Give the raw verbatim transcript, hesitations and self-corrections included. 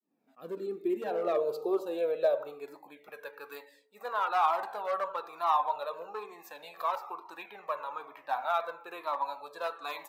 அதுலேயும் பெரிய அளவில் அவங்க ஸ்கோர் செய்யவில்லை அப்படிங்கிறது குறிப்பிடத்தக்கது. இதனால் அடுத்த வருடம் பார்த்தீங்கன்னா அவங்கள மும்பை இந்தியன்ஸ் அணி காசு கொடுத்து ரீட்டைன் பண்ணாமல் விட்டுட்டாங்க. அதன் பிறகு அவங்க குஜராத் லைன்ஸ்